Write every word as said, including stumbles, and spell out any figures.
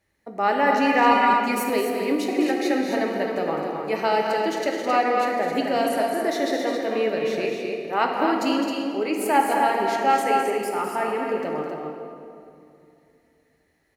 बालाजी राव् इत्यस्मै विंशतिलक्षं धनं दत्तवान्, यः चतुश्चत्वारिंशदधिक सप्तदशशतं तमे वर्षे राघोजीम् ओरिस्सातः निष्कासयितुं साहाय्यं कृतवान्।